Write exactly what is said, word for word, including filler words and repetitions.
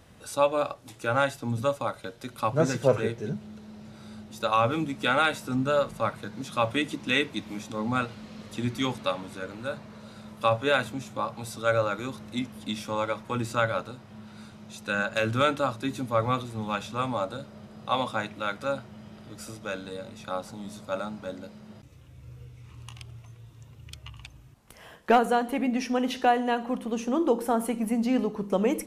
Sabah dükkanı açtığımızda fark ettik. Kapıyı Nasıl da fark kilitleyip... ettin? İşte abim dükkanı açtığında fark etmiş. Kapıyı kilitleyip gitmiş. Normal kilit yok tam üzerinde. Kapıyı açmış, bakmış sigaralar yok. İlk iş olarak polisi aradı. İşte eldiven taktığı için parmak izine ulaşılamadı. Ama kayıtlarda hırsız belli yani. Şahsın yüzü falan belli. Gaziantep'in düşman işgalinden kurtuluşunun doksan sekizinci yılı kutlama etkinliği